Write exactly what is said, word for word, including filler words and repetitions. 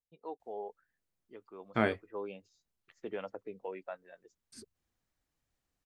をこうよく面白く表現するような作品が多い感じなんです。